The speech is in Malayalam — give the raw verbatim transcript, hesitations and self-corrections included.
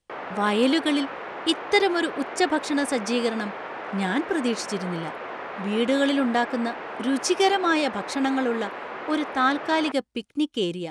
വയലുകളിൽ ഇത്തരമൊരു ഉച്ചഭക്ഷണ സജ്ജീകരണം ഞാൻ പ്രതീക്ഷിച്ചിരുന്നില്ല. വീടുകളിൽ ഉണ്ടാക്കുന്ന രുചികരമായ ഭക്ഷണങ്ങളുള്ള ഒരു താൽക്കാലിക പിക്നിക് ഏരിയ!